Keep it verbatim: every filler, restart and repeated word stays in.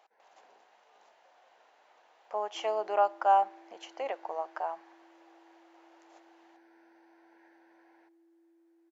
Получила дурака и четыре кулака.